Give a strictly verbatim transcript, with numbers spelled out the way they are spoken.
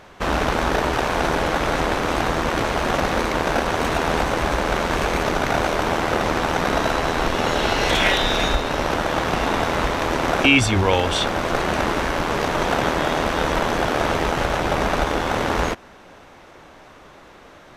Easy rolls.